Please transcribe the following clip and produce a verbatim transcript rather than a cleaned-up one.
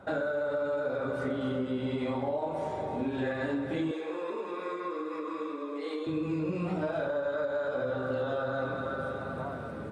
في غفلة من هذا